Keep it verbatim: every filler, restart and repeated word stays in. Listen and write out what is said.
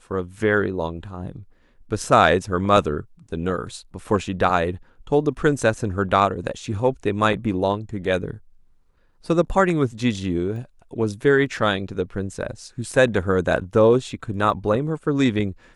for a very long time. Besides, her mother, the nurse, before she died, told the princess and her daughter that she hoped they might be long together. So the parting with Jijiu was very trying to the princess, who said to her that though she could not blame her for leaving,